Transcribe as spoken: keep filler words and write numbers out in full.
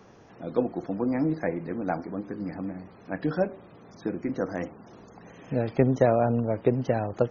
có một cuộc phỏng vấn ngắn với thầy để mà làm cái bản tin ngày hôm nay. À, trước hết, xin được kính chào thầy. Dạ, kính chào anh và kính chào tất